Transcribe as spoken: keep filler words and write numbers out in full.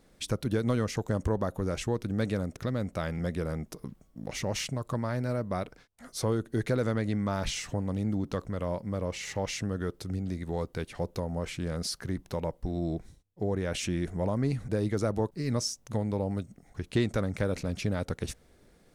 És tehát ugye nagyon sok olyan próbálkozás volt, hogy megjelent Clementine, megjelent a sasnak a minere, bár szóval ők, ők eleve megint más honnan indultak, mert a, mert a sas mögött mindig volt egy hatalmas ilyen script alapú óriási valami, de igazából én azt gondolom, hogy, hogy kénytelen, kelletlen csináltak egy